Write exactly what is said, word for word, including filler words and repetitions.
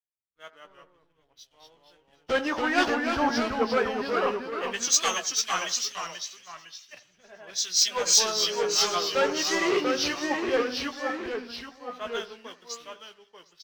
Да нихуя ты не должен, да не бери ничего, блядь, чего, блядь, чего, блядь.